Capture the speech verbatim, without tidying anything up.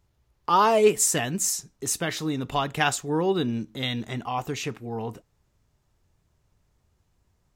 I sense, especially in the podcast world and, and, and authorship world,